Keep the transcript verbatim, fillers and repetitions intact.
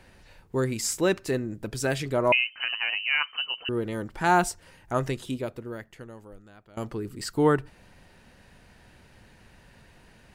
where he slipped and the possession got all through an errant pass. I don't think he got the direct turnover on that, but I don't believe we scored.